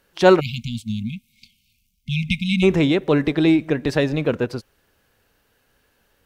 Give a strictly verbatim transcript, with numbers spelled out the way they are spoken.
चल रहा था उस दौर में। पॉलिटिकली नहीं थे ये, पॉलिटिकली क्रिटिसाइज नहीं करते थे